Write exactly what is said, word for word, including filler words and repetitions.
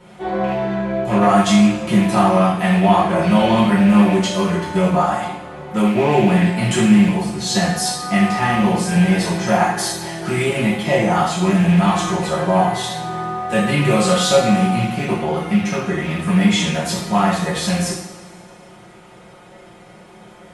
Paraji, Kintala, and Waka no longer know which odor to go by. The whirlwind intermingles the scents and tangles the nasal tracts, creating a chaos wherein the nostrils are lost. The dingoes are suddenly incapable of interpreting information that supplies their senses.